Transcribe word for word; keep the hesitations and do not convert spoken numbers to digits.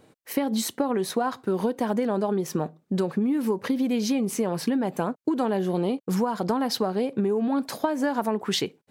Faire du sport le soir peut retarder l'endormissement, donc mieux vaut privilégier une séance le matin ou dans la journée, voire dans la soirée, mais au moins trois heures avant le coucher.